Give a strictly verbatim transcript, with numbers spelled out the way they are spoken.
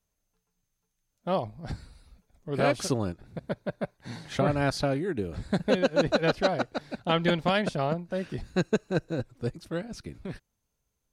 Oh. Excellent. Sean asks how you're doing. That's right. I'm doing fine, Sean. Thank you. Thanks for asking.